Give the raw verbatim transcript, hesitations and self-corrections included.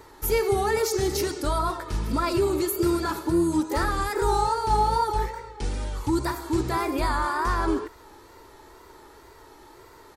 Всего лишь на чуток в мою весну на хуторок, хутор хуторям.